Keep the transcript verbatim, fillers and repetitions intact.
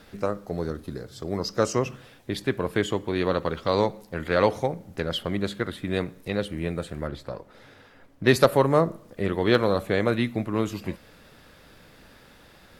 como de alquiler. Según los casos, este proceso puede llevar aparejado el realojo de las familias que residen en las viviendas en mal estado. De esta forma, el Gobierno de la Ciudad de Madrid cumple uno de sus